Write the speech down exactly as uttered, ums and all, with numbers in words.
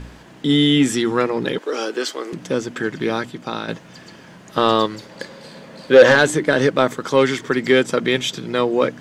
easy rental neighborhood. This one does appear to be occupied. Um, that has it got hit by foreclosures pretty good, so I'd be interested to know what